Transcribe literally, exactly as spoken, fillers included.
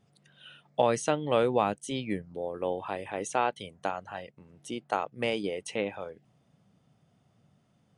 外甥女話知源禾路係喺沙田但係唔知搭咩野車去